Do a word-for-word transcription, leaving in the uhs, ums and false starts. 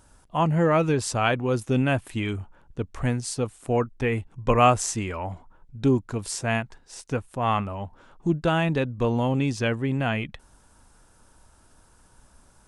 On her other side was the nephew, the Prince of Forte Braccio, Duke of Sant Stefano, who dined at Bologna's every night.